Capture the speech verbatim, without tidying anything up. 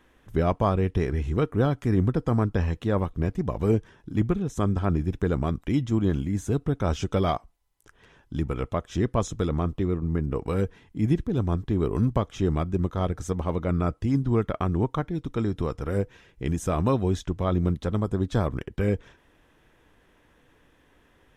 ව්‍යාපාරයට එරෙහිව ක්‍රියා කිරීමට තමන්ට හැකියාවක් නැති බව ලිබරල් සඳහන් ඉදිරිපෙළ මන්ත්‍රී ජූලියන් ලීස ප්‍රකාශ කළා. ලිබරල් පක්ෂයේ පසුපෙළ මන්ත්‍රීවරුන් මෙන් නොව ඉදිරිපෙළ මන්ත්‍රීවරුන් පක්ෂයේ මධ්‍යම කාරක සභාව ගන්නා තීන්දුවලට අනුව කටයුතු කළ යුතු අතර එනිසාම වොයිස් ටු පාර්ලිමන්ට් ජනමත විචාරණයට